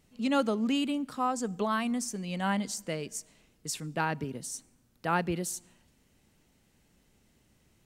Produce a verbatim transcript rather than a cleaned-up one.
You know, the leading cause of blindness in the United States is from diabetes. Diabetes.